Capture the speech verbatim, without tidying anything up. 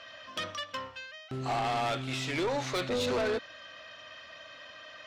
А Киселев – это человек.